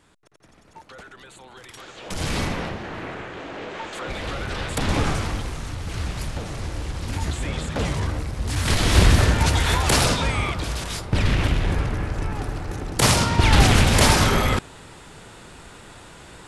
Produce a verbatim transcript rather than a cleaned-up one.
Predator missile ready for deployment. Friendly Predator missile fired. C secure. We lost the lead.